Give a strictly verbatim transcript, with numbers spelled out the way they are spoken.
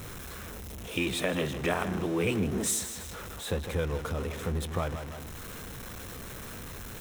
He sent his damned wings, said Colonel Cully from his private.